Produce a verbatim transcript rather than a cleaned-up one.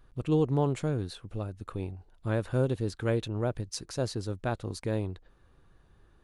"But Lord Montrose," replied the queen, "I have heard of his great and rapid successes of battles gained."